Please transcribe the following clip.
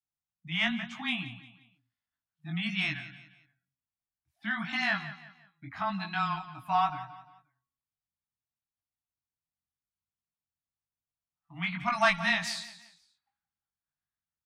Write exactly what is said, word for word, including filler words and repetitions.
the in-between, the mediator. Through him, we come to know the Father. And we can put it like this.